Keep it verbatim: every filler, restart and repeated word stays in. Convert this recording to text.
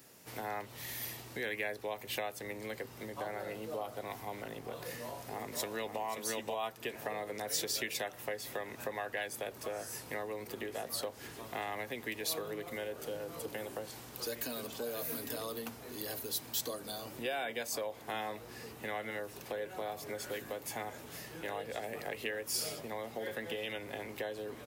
Um, we got guys blocking shots. I mean, look at McDonough. I mean, he blocked I don't know how many, but um, some real bombs, some real blocked, get in front of, and that's just huge sacrifice from, from our guys that uh, you know are willing to do that. So um, I think we just were really committed to, to paying the price. Is that kind of the playoff mentality? You have to start now. Yeah, I guess so. Um, you know, I've never played playoffs in this league, but uh, you know, I, I, I hear it's you know a whole different game, and, and guys are